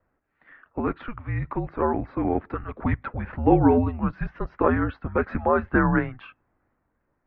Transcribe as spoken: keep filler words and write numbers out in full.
Electric vehicles are also often equipped with low rolling resistance tires to maximize their range.